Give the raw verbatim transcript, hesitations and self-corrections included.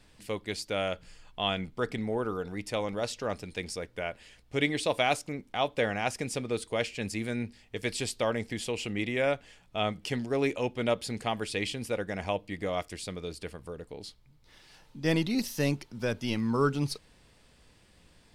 focused uh, on brick and mortar and retail and restaurants and things like that. Putting yourself asking out there and asking some of those questions, even if it's just starting through social media, um, can really open up some conversations that are going to help you go after some of those different verticals. Danny, do you think that the emergence